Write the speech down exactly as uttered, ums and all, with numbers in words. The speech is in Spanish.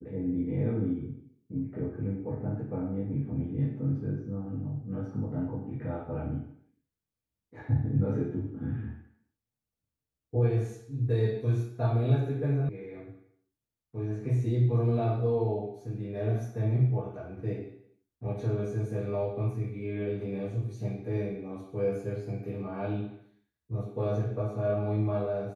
el dinero y, y creo que lo importante para mí es mi familia, entonces no, no, no es como tan complicada para mí. No sé tú. Pues, de, pues también la estoy pensando que, pues es que sí, por un lado, pues, el dinero es tema importante. Muchas veces el no conseguir el dinero suficiente nos puede hacer sentir mal, nos puede hacer pasar muy malas